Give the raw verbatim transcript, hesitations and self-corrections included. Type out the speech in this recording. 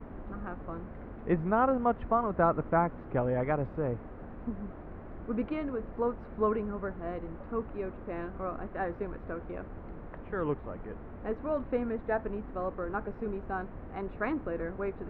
I'll have fun. It's not as much fun without the facts, Kelly, I gotta say. We begin with floats floating overhead in Tokyo, Japan. Well, I, I assume it's Tokyo. Sure looks like it. As world-famous Japanese developer Nakasumi-san and translator wave to the